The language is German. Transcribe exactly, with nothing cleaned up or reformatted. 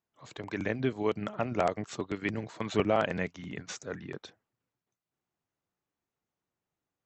Auf dem Gelände wurden Anlagen zur Gewinnung von Solarenergie installiert.